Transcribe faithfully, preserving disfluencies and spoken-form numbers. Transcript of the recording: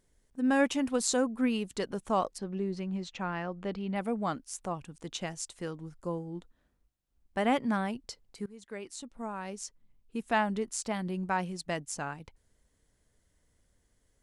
The merchant was so grieved at the thoughts of losing his child that he never once thought of the chest filled with gold. But at night, to his great surprise, he found it standing by his bedside.